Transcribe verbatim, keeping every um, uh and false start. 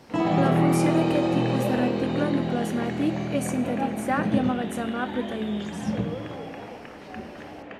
La funció d'aquest tipus de reticle endoplasmàtic és sintetitzar i emmagatzemar proteïnes.